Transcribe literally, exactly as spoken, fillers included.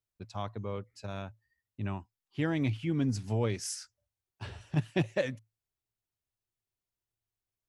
to talk about, uh, you know, hearing a human's voice.